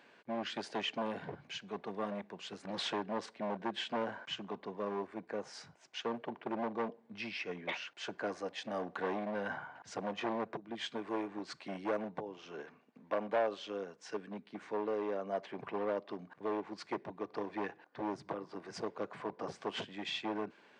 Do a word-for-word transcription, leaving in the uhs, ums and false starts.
My już jesteśmy przygotowani poprzez nasze jednostki medyczne. Przygotowały wykaz sprzętu, który mogą dzisiaj już przekazać na Ukrainę. Samodzielny Publiczny Wojewódzki Jan Boży, bandaże, cewniki foleja, natrium chloratum, wojewódzkie pogotowie. Tu jest bardzo wysoka kwota, sto trzydzieści jeden.